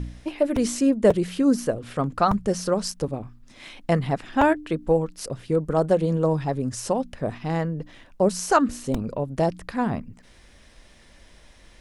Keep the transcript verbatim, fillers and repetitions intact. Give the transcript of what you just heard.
I have received a refusal from Countess Rostova, and have heard reports of your brother-in-law having sought her hand or something of that kind.